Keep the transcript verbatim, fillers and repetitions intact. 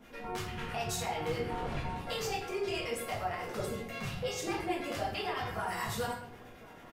Egy sellő és egy tündér összebarátkozik, és megmentik a világ varázslat.